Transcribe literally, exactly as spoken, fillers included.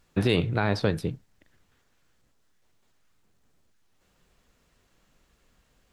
很近，那还算近。